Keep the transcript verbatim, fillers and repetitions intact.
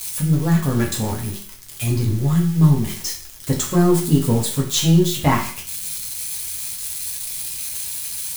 from the laboratory, and in one moment, the twelve eagles were changed back